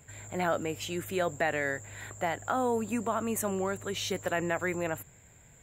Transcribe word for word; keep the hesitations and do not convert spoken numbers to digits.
and how it makes you feel better that, oh, you bought me some worthless shit that I'm never even gonna